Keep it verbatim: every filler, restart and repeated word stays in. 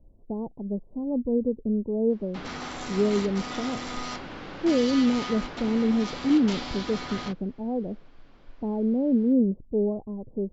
that of the celebrated engraver William Phelps, who, notwithstanding his eminent position as an artist, by no means bore out his